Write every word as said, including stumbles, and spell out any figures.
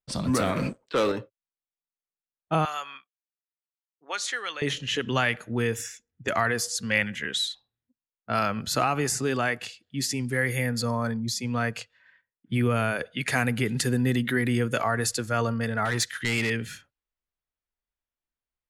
on its right. own. Totally. Um, what's your relationship like with the artists' managers? Um, so obviously, like, you seem very hands-on, and you seem like you uh you kind of get into the nitty-gritty of the artist development and artist creative.